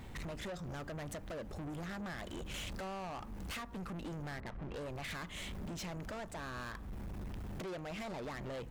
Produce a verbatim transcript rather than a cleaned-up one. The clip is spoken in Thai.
ในเครือของเรากำลังจะเปิดพูลวิลล่าใหม่ก็ถ้าเป็นคุณอิงมากับคุณเอนะคะดิฉันก็จะเตรียมไว้ให้หลายอย่างเลย